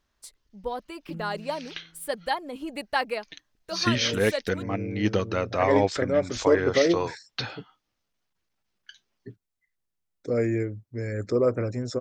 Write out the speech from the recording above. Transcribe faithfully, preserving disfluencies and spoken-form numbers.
ਬਹੁਤੇ ਖਿਡਾਰੀਆਂ ਨੂੰ ਸੱਦਾ ਨਹੀਂ ਦਿੱਤਾ ਗਿਆ। Sie schlägt den Mann nieder, der daraufhin ins Feuer stürzt. طيب طلع ثلاثين